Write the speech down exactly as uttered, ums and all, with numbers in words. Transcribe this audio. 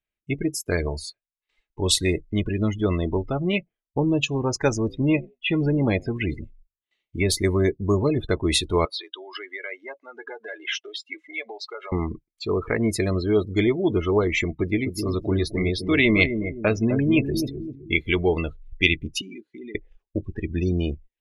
и представился. После непринужденной болтовни он начал рассказывать мне, чем занимается в жизни. Если вы бывали в такой ситуации, то уже, вероятно, догадались, что Стив не был, скажем, телохранителем звезд Голливуда, желающим поделиться закулисными историями о знаменитостях, их любовных перипетиях или употреблении